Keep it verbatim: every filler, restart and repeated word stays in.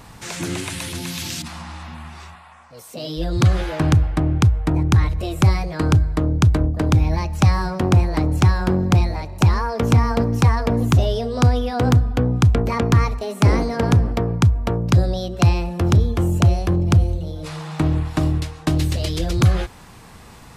Sei un muoio da partisano, un bella ciao, bella ciao, bella ciao, ciao, ciao. Sei un muoio da partisano, tu mi devi seppellire. Sei un muoio.